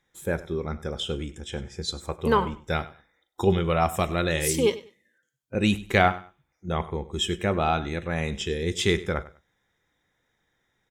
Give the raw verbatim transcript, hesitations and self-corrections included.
sofferto durante la sua vita, cioè nel senso ha fatto no. una vita come voleva farla lei, sì. ricca, no, con, con i suoi cavalli, il ranch, eccetera.